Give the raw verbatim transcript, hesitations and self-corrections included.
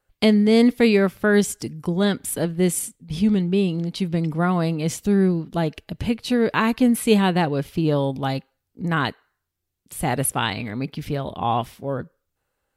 And then for your first glimpse of this human being that you've been growing is through like a picture. I can see how that would feel like not satisfying or make you feel off or